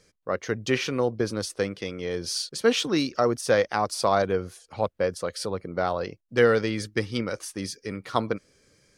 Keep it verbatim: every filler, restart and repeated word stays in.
right? Traditional business thinking is, especially, I would say, outside of hotbeds like Silicon Valley, there are these behemoths, these incumbent